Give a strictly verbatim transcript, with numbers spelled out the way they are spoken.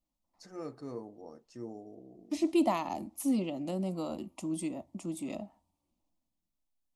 这个我就这是必打自己人的那个主角主角。